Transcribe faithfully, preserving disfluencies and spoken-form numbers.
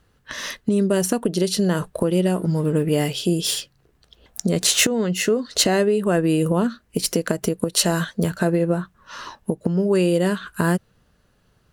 nimbaasa kugira eki naakukorera omu biro bya haihi. Nyakicuncu kyabihwabihwa ekiteekateeko kya Nyakabeba okumuweera